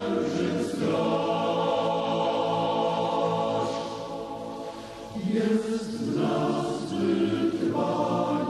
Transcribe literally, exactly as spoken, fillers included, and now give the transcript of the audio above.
Jest nas wytrwanie.